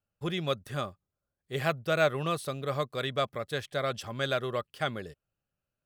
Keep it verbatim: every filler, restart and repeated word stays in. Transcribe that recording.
ଆହୁରି ମଧ୍ୟ, ଏହାଦ୍ୱାରା ଋଣ ସଂଗ୍ରହ କରିବା ପ୍ରଚେଷ୍ଟାର ଝମେଲାରୁ ରକ୍ଷା ମିଳେ ।